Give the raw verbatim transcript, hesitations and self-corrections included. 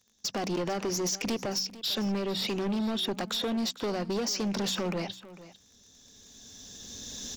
Las variedades descritas son meros sinónimos o taxones todavía sin resolver.